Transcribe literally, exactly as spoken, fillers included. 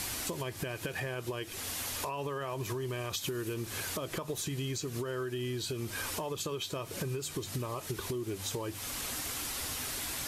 something like that, that had like all their albums remastered and a couple C Ds of rarities and all this other stuff, and this was not included. So I